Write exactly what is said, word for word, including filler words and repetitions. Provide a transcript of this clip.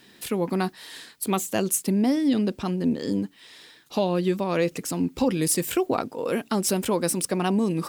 Frågorna som har ställts till mig under pandemin har ju varit liksom policyfrågor. Alltså en fråga som, ska man ha mun,